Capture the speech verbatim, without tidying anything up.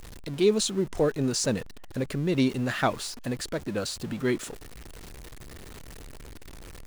and gave us a report in the Senate and a committee in the House, and expected us to be grateful.